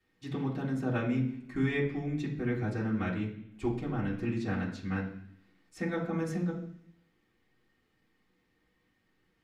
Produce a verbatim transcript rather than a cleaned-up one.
지도 못하는 사람이 교회에 부흥 집회를 가자는 말이 좋게만은 들리지 않았지만 생각하면 생각